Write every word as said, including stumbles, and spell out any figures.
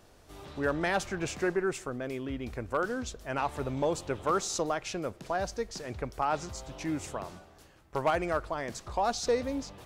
We are master distributors for many leading converters and offer the most diverse selection of plastics and composites to choose from, providing our clients cost savings